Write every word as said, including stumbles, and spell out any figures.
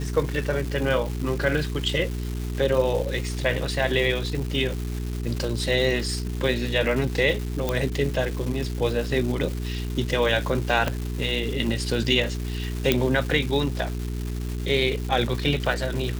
es completamente nuevo. Nunca lo escuché, pero extraño, o sea, le veo sentido. Entonces, pues ya lo anoté, lo voy a intentar con mi esposa seguro y te voy a contar eh, en estos días. Tengo una pregunta, eh, algo que le pasa a mi hijo